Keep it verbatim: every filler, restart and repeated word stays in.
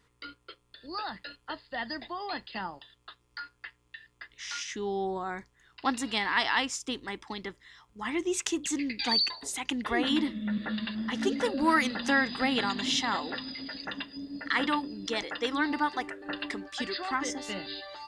Look, a feather boa kelp. Sure. Once again, I, I state my point of, why are these kids in, like, second grade? I think they were in third grade on the show. I don't get it. They learned about, like, computer processing.